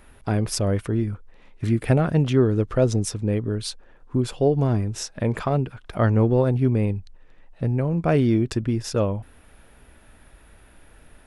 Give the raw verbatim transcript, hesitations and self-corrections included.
I am sorry for you, if you cannot endure the presence of neighbors whose whole minds and conduct are noble and humane, and known by you to be so.